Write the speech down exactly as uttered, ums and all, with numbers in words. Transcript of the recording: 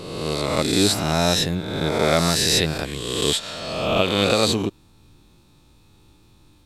Ah, sesenta minutos. Al comenzar la